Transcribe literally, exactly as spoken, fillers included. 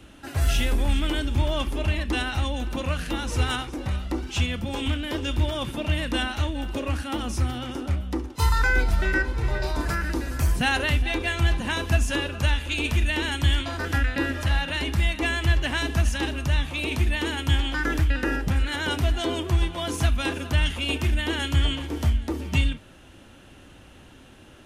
شيبو من ذبو فريدة أو كرخاصة شيبو من ذبو فريدة أو كرخاصة تاري بيقانت هاتا سر داخي قرانم تاري بيقانت هاتا سر داخي قرانم بنا بدل هوي بو سفر داخي قرانم